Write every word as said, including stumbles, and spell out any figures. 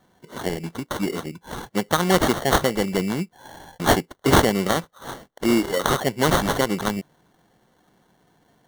réalité qui est réelle. Donc par moi c'est François Galgani, c'est océanographe, et raconte-moi cette histoire de granit.